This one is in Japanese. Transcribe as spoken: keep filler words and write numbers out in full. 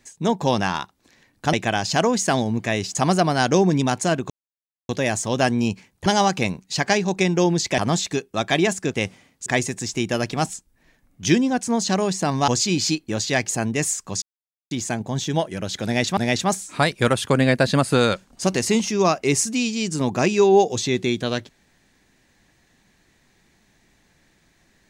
のコーナー。関西から社労士さんをお迎えし、さまざまな労務にまつわることや相談に、神奈川県社会保険労務士会楽しく分かりやすくて解説していただきます。じゅうにがつの社労士さんは越石義明さんです。越石さん、今週もよろしくお願いします。お願いします。はい、よろしくお願いいたします。さて、先週は エスディージーズ の概要を教えていただき